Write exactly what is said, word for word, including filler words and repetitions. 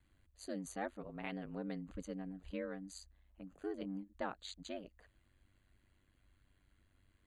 Soon several men and women put in an appearance, including Dutch Jake.